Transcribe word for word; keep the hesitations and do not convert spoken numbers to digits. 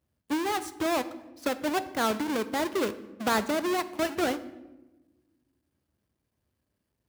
ᱤᱧᱟᱹᱜ ᱥᱴᱚᱠ ᱥᱚᱯᱚᱦᱚᱫ ᱠᱟᱹᱣᱰᱤ ᱞᱮᱛᱟᱲ ᱜᱮ ᱵᱟᱡᱟᱨ ᱨᱮᱭᱟᱜ ᱠᱷᱚᱡ ᱫᱚᱭ